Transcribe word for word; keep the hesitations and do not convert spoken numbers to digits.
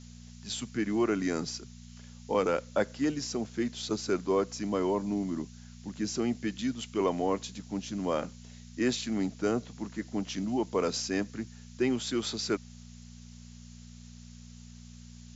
de superior aliança. Ora, aqueles são feitos sacerdotes em maior número, porque são impedidos pela morte de continuar. Este, no entanto, porque continua para sempre, tem o seu sacerdócio